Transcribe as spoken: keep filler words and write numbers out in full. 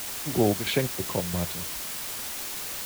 Hugo geschenkt bekommen hatte.